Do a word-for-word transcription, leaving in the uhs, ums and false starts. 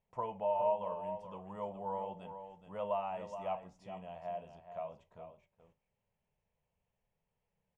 pro ball or into the real world and realize the opportunity I had as a college coach.